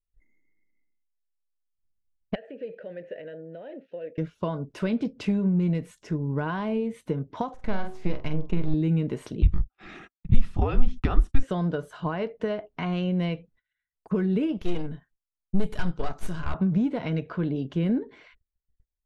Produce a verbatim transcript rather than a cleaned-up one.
Herzlich willkommen zu einer neuen Folge von zweiundzwanzig Minutes to Rise, dem Podcast für ein gelingendes Leben. Ich freue mich ganz besonders, heute eine Kollegin mit an Bord zu haben, wieder eine Kollegin,